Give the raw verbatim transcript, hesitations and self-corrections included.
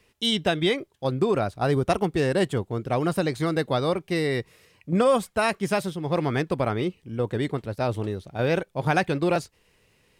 Y también Honduras, a debutar con pie derecho contra una selección de Ecuador que no está quizás en su mejor momento para mí, lo que vi contra Estados Unidos. A ver, ojalá que Honduras